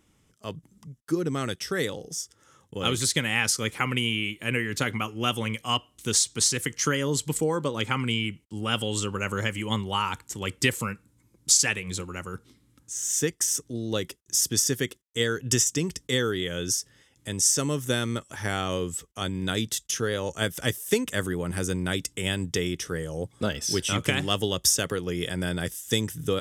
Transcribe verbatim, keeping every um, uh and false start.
a good amount of trails. Like, I was just going to ask, like, how many, I know you're talking about leveling up the specific trails before, but like how many levels or whatever have you unlocked, like different settings or whatever? Six, like, specific air, distinct areas, and some of them have a night trail. I, I think everyone has a night and day trail. Nice. Which you okay. can level up separately, and then I think the